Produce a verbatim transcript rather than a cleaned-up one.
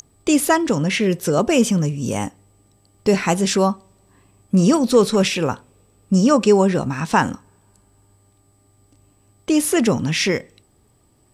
第三种呢是责备性的语言，对孩子说，你又做错事了，你又给我惹麻烦了。第四种呢是